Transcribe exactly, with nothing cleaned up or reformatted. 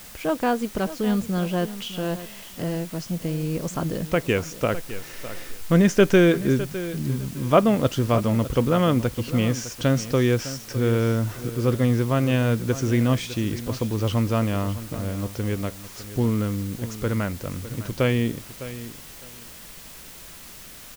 Przy okazji pracując na rzecz e, właśnie tej osady. Tak jest, tak. tak, jest, tak. No niestety, niestety wadą, znaczy wadą, no problemem takich miejsc często jest e, zorganizowanie decyzyjności i sposobu zarządzania e, no, tym jednak wspólnym eksperymentem. I tutaj